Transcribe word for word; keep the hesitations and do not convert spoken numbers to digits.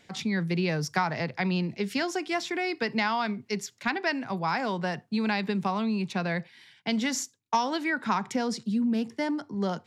watching your videos. God, it, I mean, it feels like yesterday, but now I'm, it's kind of been a while that you and I have been following each other, and just all of your cocktails, you make them look